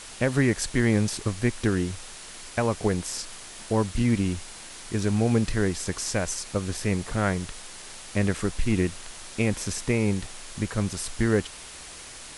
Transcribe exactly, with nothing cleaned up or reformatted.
Every experience of victory, eloquence, or beauty is a momentary success of the same kind, and if repeated and sustained, becomes a spirit